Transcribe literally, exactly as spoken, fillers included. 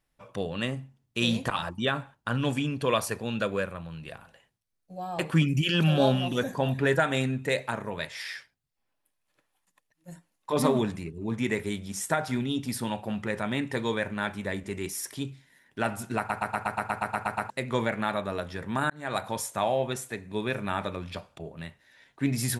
Giappone e Sì. Italia hanno vinto la seconda guerra mondiale. E Wow. quindi il Uomo. mondo è completamente a rovescio. Cosa vuol dire? Vuol dire che gli Stati Uniti sono completamente governati dai tedeschi, la, la- è governata dalla Germania, la costa ovest è governata dal Giappone. Quindi si